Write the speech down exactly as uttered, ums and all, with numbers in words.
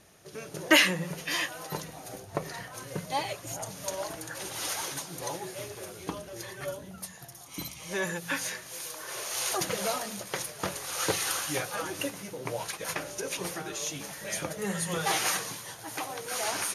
Next. Oh, they're gone. Yeah, I would get people walk down. This one for the sheep, man. This one.